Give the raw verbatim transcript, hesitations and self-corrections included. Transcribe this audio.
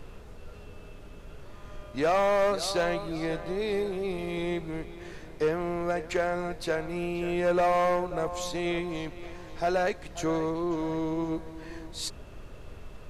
يا سيدي إن وكلتني إلى نفسي هلكت